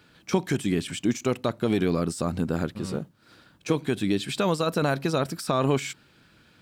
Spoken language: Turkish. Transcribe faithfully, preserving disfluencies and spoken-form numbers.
Çok kötü geçmişti. üç dört dakika veriyorlardı sahnede herkese. Hmm. Çok kötü geçmişti ama zaten herkes artık sarhoş.